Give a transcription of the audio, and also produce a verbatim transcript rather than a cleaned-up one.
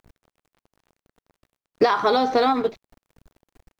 لا خلاص طالما بت...